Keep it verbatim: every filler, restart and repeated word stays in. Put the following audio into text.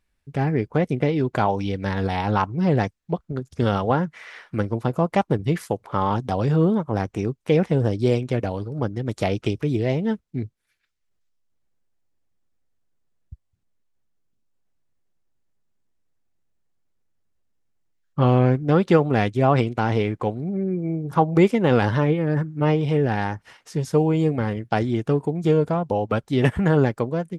cái request, những cái yêu cầu gì mà lạ lẫm hay là bất ngờ quá, mình cũng phải có cách mình thuyết phục họ đổi hướng, hoặc là kiểu kéo theo thời gian cho đội của mình để mà chạy kịp cái dự án á. Ừ. Ờ, nói chung là do hiện tại thì cũng không biết cái này là hay may hay là xui xui, nhưng mà tại vì tôi cũng chưa có bộ bịch gì đó nên là cũng có